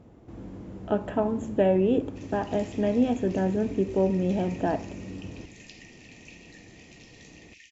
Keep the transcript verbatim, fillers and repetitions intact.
Accounts varied, but as many as a dozen people may have died.